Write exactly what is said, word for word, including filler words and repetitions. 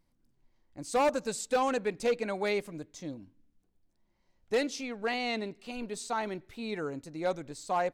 and saw that the stone had been taken away from the tomb. Then she ran and came to Simon Peter and to the other disciple